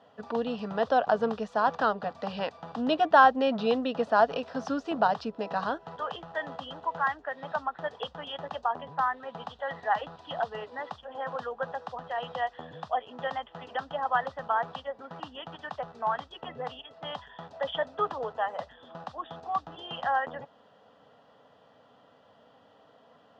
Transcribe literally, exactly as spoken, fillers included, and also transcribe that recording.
पूरी हिम्मत और अज़म के साथ काम करते हैं। निगहदाद ने जे एन बी के साथ एक खुसूसी बातचीत में कहा, तो इस तंजीम को कायम करने का मकसद एक तो ये था कि पाकिस्तान में डिजिटल राइट्स की अवेयरनेस जो है वो लोगों तक पहुंचाई जाए और इंटरनेट फ्रीडम के हवाले से बात की जाए। दूसरी ये कि जो टेक्नोलॉजी के जरिए से तशद्दुद होता है उसको भी जो